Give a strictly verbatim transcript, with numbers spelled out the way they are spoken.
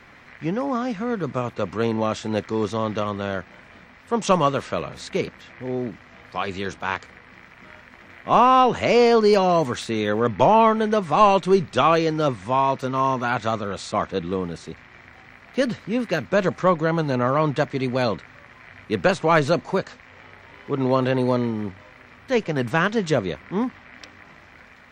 You know, I heard about the brainwashing that goes on down there from some other fella, escaped, oh, five years back. All hail the overseer, we're born in the vault, we die in the vault, and all that other assorted lunacy. Kid, you've got better programming than our own Deputy Weld. You'd best wise up quick. Wouldn't want anyone taking advantage of you, hmm?